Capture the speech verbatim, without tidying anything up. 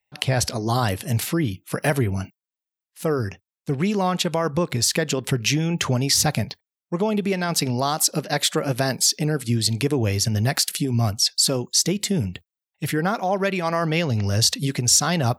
podcast alive and free for everyone. Third, the relaunch of our book is scheduled for June twenty-second. We're going to be announcing lots of extra events, interviews, and giveaways in the next few months, so stay tuned. If you're not already on our mailing list, you can sign up